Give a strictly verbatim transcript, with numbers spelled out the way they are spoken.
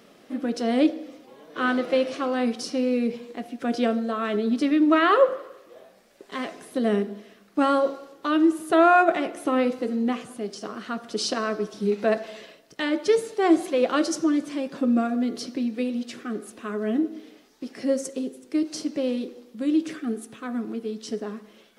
everybody. And a big hello to everybody online. Are you doing well? Excellent. Well, I'm so excited for the message that I have to share with you. But uh, just firstly, I just want to take a moment to be really transparent, because it's good to be really transparent with each other.